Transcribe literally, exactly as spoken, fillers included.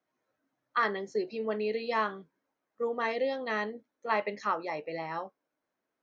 อ่านหนังสือพิมพ์วันนี้รึยัง รู้มั้ยเรื่องนั้นกลายเป็นข่าวใหญ่ไปแล้ว